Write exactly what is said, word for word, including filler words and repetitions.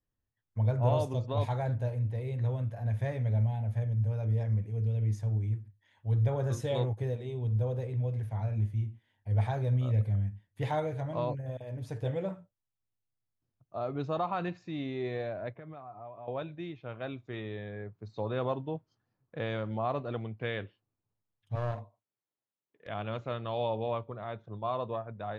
مجال اه دراستك وحاجه، بالظبط. انت انت ايه اللي هو انت، انا فاهم يا جماعه، انا فاهم الدواء ده بيعمل ايه والدواء ده بيسوي ايه، والدواء ده سعره بالظبط. كده ليه، والدواء ده ايه المواد الفعاله اللي فيه. هيبقى حاجه جميله. كمان في حاجه اه كمان آه، نفسك تعملها؟ آه، بصراحة نفسي أكمل. آه، والدي شغال في في السعودية برضه، آه، معرض ألومنتال. اه. يعني مثلا هو بابا يكون قاعد في المعرض، واحد